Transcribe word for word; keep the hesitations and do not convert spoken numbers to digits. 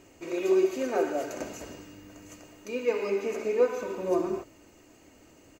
Или уйти назад, или уйти вперед с уклоном.